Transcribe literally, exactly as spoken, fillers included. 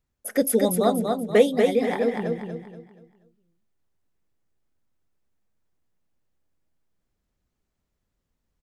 بس كانت صغننه باين عليها قوي.